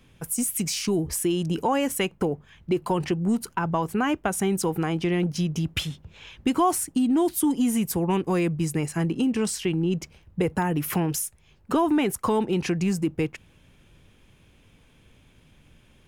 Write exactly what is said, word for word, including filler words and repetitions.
Statistics show say the oil sector they contribute about nine percent of Nigerian G D P because it's not too easy to run oil business and the industry need better reforms. Governments come introduce the petrol